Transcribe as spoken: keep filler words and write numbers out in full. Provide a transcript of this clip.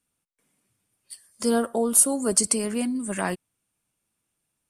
There are also vegetarian varieties.